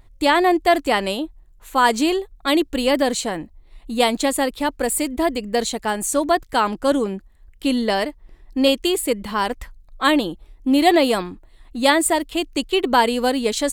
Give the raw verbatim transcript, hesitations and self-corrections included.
त्यानंतर त्याने फाजिल आणि प्रियदर्शन यांच्यासारख्या प्रसिद्ध दिग्दर्शकांसोबत काम करून किल्लर, नेती सिद्धार्थ आणि निरनयम यांसारखे तिकीट बारीवर यशस्वी